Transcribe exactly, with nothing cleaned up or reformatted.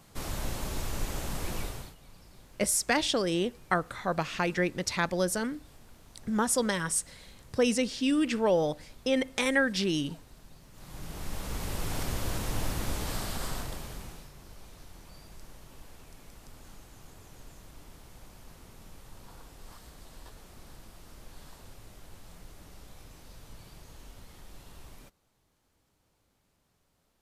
especially our carbohydrate metabolism. Muscle mass plays a huge role in energy.